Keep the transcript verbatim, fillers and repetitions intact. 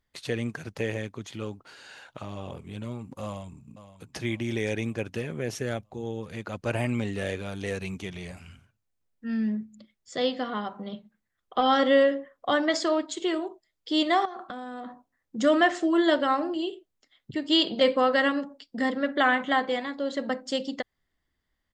Texturing करते हैं कुछ लोग, you know three D layering करते हैं, वैसे आपको एक अपर हैंड मिल जाएगा लेयरिंग के लिए। हम्म, सही कहा आपने। और और मैं सोच रही हूँ कि ना अ, जो मैं फूल लगाऊंगी, क्योंकि देखो अगर हम घर में प्लांट लाते हैं ना तो उसे बच्चे की